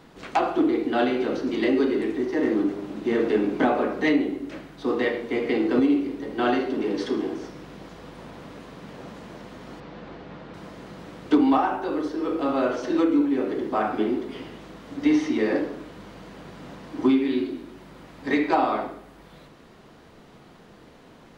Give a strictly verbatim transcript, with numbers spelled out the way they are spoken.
up-to-date knowledge of Sindhi language and literature, and would give them proper training so that they can communicate that knowledge to their students. To mark our silver, our silver jubilee of the department, this year we will record